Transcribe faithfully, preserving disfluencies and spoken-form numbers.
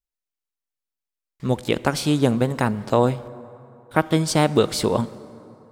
Một chiếc taxi dừng bên cạnh tôi. Khách trên xe bước xuống.